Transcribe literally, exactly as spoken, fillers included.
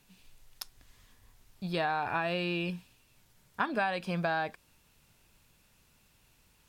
yeah, I, I'm glad I came back.